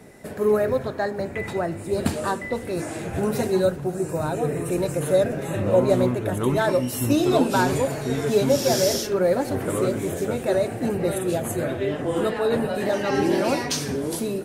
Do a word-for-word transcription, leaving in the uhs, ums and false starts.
Pruebo totalmente cualquier acto que un servidor público haga, tiene que ser obviamente castigado. Sin embargo, tiene que haber pruebas suficientes, tiene que haber investigación. No puedo emitir una opinión si